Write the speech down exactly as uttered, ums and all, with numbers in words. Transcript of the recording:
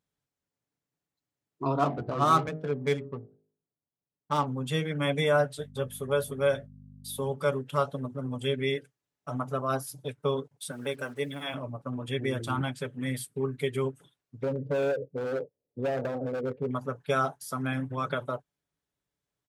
और आप हाँ बताइए। मित्र बिल्कुल। हाँ मुझे भी, मैं भी आज जब सुबह सुबह सोकर उठा तो मतलब मुझे भी अ, मतलब आज एक तो संडे का दिन है, और मतलब मुझे भी हम्म। अचानक से अपने स्कूल के जो दिन थे वो याद आने लगे कि मतलब क्या समय हुआ करता